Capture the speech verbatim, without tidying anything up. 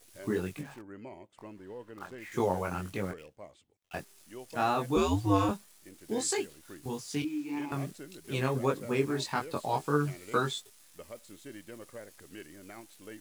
really good. I'm sure when I'm doing it. I, uh, we'll, uh, we'll see. We'll see, um, you know, what waivers have to offer first. The Hudson City Democratic Committee announced late